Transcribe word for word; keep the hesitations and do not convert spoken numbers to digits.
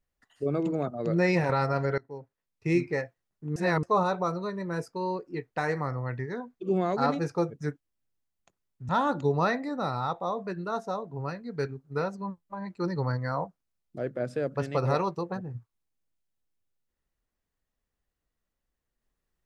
दोनों को घुमाना होगा। नहीं हराना मेरे को। ठीक है, मैं आपको हार मानूंगा नहीं, मैं इसको ये टाई मानूंगा, ठीक है। तो घुमाओगे नहीं? आप इसको जित... हाँ घुमाएंगे ना, आप आओ बिंदास आओ, घुमाएंगे बिंदास घुमाएंगे, क्यों नहीं घुमाएंगे, आओ। भाई पैसे अपने बस नहीं पधारो तो खर्च। पहले।